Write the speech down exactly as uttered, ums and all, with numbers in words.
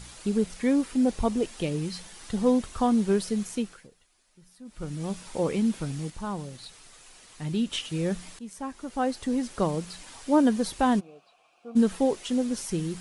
he withdrew from the public gaze to hold converse in secret with supernal or infernal powers, and each year he sacrificed to his gods one of the Spaniards, whom the fortune of the sea